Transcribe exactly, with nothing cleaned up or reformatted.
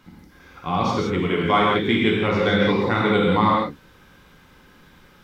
asked if he would invite defeated presidential candidate Mark